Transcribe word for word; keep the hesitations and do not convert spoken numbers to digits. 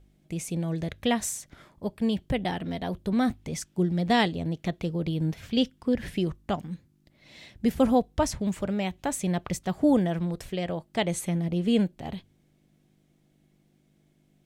i sin ålderklass och knipper därmed automatiskt guldmedaljen i kategorin flickor fjorton. Vi får hoppas hon får mäta sina prestationer mot fler åkare senare i vinter.